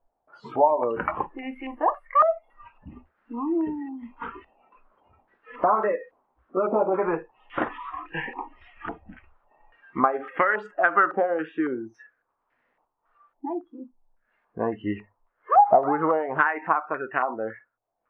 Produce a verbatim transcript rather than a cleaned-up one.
Swallowed. Did you see this guy? Mm. Found it. Look, look, look at this. My first ever pair of shoes. Nike. Nike. I was wearing high tops as a toddler.